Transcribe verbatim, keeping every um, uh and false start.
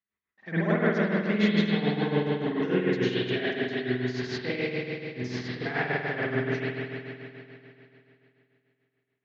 And one of its applications for a world where millions are subjected to sustained and systematic revolution